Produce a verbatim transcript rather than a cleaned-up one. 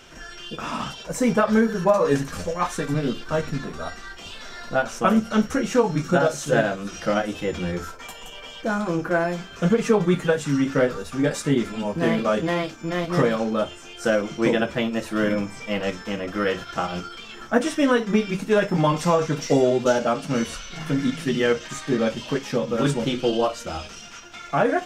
See, that move as well is a classic move. I can do that. That's like, I'm, I'm pretty sure we could that's, actually... um, Karate Kid move. Don't cry. I'm pretty sure we could actually recreate this. We get Steve and we'll do like no, no, no. Crayola. So we're oh. going to paint this room in a in a grid pattern. I just mean like we, we could do like a montage of all their dance moves from each video. Just do like a quick shot. Would people watch that? I reckon